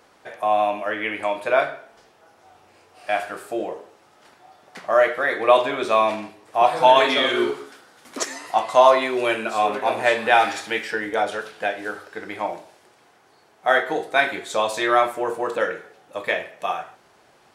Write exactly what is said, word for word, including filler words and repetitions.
Um, are you going to be home today? After four. Alright, great. What I'll do is um, I'll call you I'll call you when um, I'm heading down just to make sure you guys are that you're going to be home. Alright, cool. Thank you. So I'll see you around four, four thirty. Okay, bye.